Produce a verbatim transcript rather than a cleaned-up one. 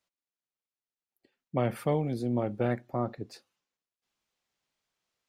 My phone is in my back pocket.